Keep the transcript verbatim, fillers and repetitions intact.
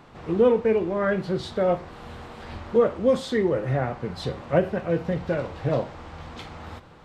a little bit of lines and stuff. We'll, we'll see what happens here. I, th I think that'll help.